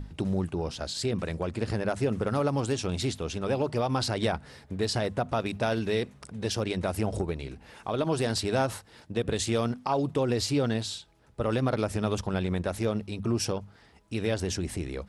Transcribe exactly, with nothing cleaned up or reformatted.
tumultuosas, siempre, en cualquier generación, pero no hablamos de eso, insisto, sino de algo que va más allá de esa etapa vital de desorientación juvenil. Hablamos de ansiedad, depresión, autolesiones, problemas relacionados con la alimentación, incluso ideas de suicidio.